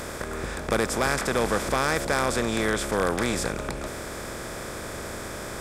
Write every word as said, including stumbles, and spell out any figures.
But it's lasted over five thousand years for a reason.